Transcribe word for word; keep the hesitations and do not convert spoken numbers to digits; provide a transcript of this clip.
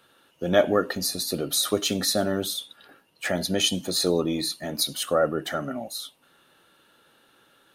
The network consisted of switching centers, transmission facilities, and subscriber terminals.